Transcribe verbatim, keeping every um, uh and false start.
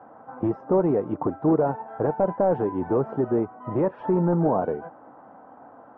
Історія і культура, репортажі і досліди, вірші і мемуари.